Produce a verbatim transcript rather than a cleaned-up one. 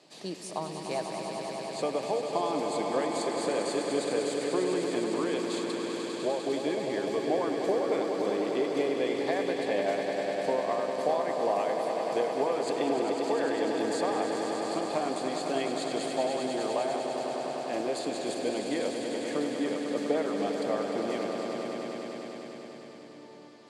keeps on giving. So the whole pond is a great success. It just has truly enriched what we do here. But more importantly, it gave a habitat for our aquatic life that was in an aquarium inside. Sometimes these things just fall in your lap, and this has just been a gift, a true gift, a betterment to our community.